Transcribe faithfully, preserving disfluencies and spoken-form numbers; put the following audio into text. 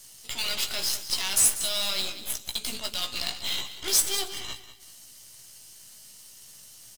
na przykład ciasto i, i tym podobne. Po prostu